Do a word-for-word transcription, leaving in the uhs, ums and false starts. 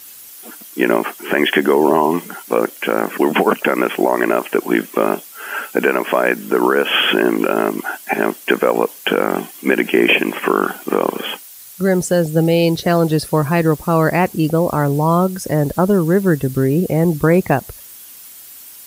you know, things could go wrong. But uh, we've worked on this long enough that we've uh, identified the risks and um, have developed uh, mitigation for those. Grimm says the main challenges for hydropower at Eagle are logs and other river debris and breakup.